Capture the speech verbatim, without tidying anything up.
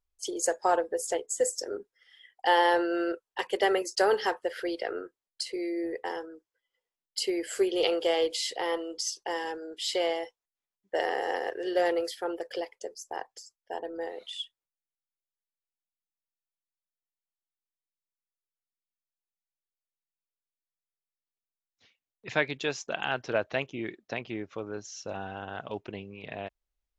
are part of the state system, um, academics don't have the freedom to um, to freely engage and um, share the learnings from the collectives that that emerge. If I could just add to that, thank you, thank you for this uh, opening uh,